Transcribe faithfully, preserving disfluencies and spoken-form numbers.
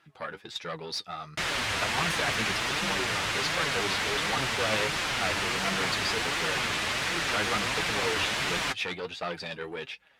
part of his struggles. Um, honestly, I think it's, it's more than this part. There was, there was one play, I remember in specific, where he tried to run a pick and roll with Shai Gilgeous-Alexander, which